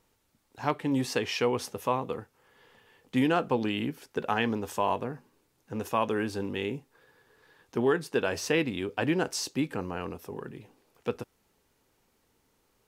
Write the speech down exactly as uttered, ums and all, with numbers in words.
How can you say, show us the Father? Do you not believe that I am in the Father, and the Father is in me? The words that I say to you, I do not speak on my own authority, but the